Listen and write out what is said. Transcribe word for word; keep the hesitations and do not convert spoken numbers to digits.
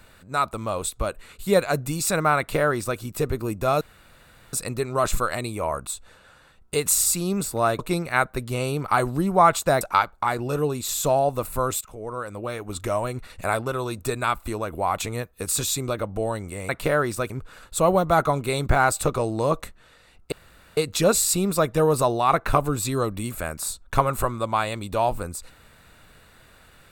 not the most, but he had a decent amount of carries like he typically does and didn't rush for any yards. It seems like, looking at the game, I rewatched that. I, I literally saw the first quarter and the way it was going, and I literally did not feel like watching it. It just seemed like a boring game. I carries like so I went back on Game Pass, took a look. It, it just seems like there was a lot of cover zero defense coming from the Miami Dolphins.